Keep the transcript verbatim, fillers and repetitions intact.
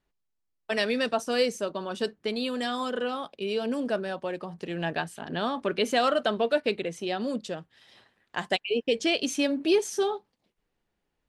Bueno, a mí me pasó eso, como yo tenía un ahorro y digo, nunca me voy a poder construir una casa, ¿no? Porque ese ahorro tampoco es que crecía mucho. Hasta que dije, che, ¿y si empiezo